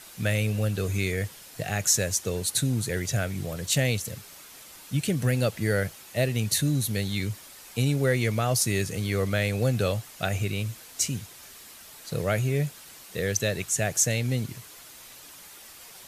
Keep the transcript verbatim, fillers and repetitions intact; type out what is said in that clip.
main window here to access those tools every time you want to change them. You can bring up your editing tools menu anywhere your mouse is in your main window by hitting T. So right here, there's that exact same menu.